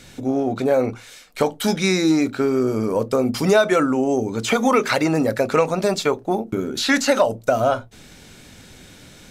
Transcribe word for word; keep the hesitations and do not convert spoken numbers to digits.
그냥 격투기 그 어떤 분야별로 그 최고를 가리는 약간 그런 컨텐츠였고 그 실체가 없다.